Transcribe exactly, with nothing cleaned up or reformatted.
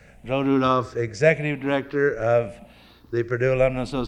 Joan Rudolph, Executive Director of the Purdue Alumni Association.